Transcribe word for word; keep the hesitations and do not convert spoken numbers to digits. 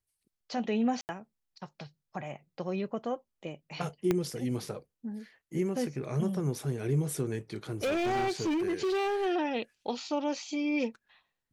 ちゃんと言いました？ちょっと、これ、どういうことって。あ、言いました、言いました。うん、言いましたけど、あなたのサインありますよねっていう感じで返ええー、信じられない。恐ろしい。